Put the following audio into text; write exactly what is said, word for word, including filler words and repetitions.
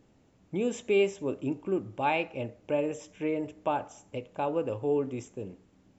new space will include bike and pedestrian paths that cover the whole distance